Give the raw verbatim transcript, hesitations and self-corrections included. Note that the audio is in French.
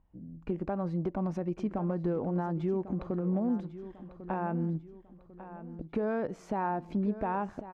quelque part dans une dépendance affective, en mode on a un duo contre le monde, euh, que ça finit par